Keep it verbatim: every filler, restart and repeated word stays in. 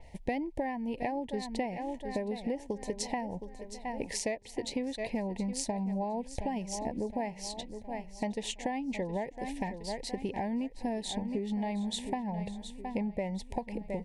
Of Ben Brown the elder's death there was little to tell, except that he was killed in some wild place at the west, and a stranger wrote the fact to the only person whose name was found in Ben's pocketbook.